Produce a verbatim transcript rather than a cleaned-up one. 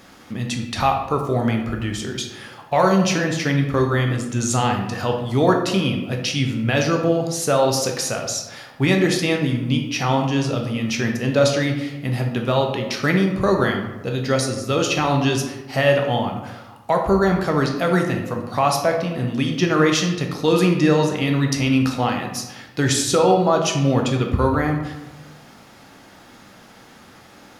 into top performing producers. Our insurance training program is designed to help your team achieve measurable sales success. We understand the unique challenges of the insurance industry and have developed a training program that addresses those challenges head on. Our program covers everything from prospecting and lead generation to closing deals and retaining clients. There's so much more to the program.